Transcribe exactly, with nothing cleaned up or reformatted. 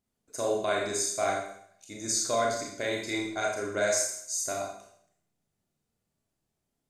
Told by this fact, he discards the painting at a rest stop.